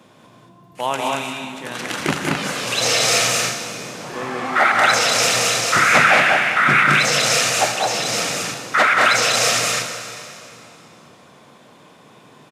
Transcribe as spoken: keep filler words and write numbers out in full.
Body gen.